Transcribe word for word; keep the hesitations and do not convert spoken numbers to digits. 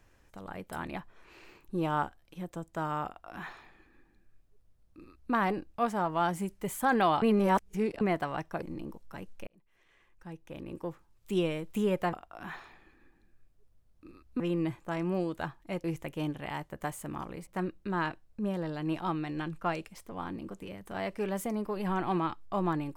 laitaan. Ja, ja, ja tota, mä en osaa vaan sitten sanoa ja hymetä vaikka niin kuin kaikkein, kaikkein niin kuin tie, tietä tai muuta, et yhtä genreä, että tässä mä olisin. Mä mielelläni ammennan kaikesta vaan niin kuin tietoa. Ja kyllä se niin kuin ihan oma, oma niin